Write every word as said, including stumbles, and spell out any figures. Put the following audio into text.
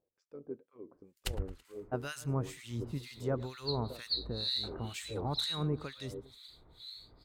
À base, moi, je suis issu du Diabolo, en fait. euh, Et quand je suis rentré en école de